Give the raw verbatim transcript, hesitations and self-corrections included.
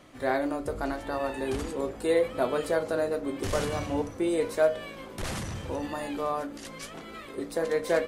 Dragon అయితే connect అవ్వట్లేదు. Okay double షాట్తో అయితే గుర్తుపడదాం. OP head shot. Oh my God head shot head shot